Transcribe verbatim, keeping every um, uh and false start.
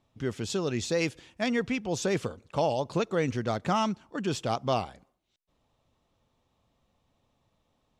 Keep your facility safe and your people safer. Call click grainger dot com or just stop by.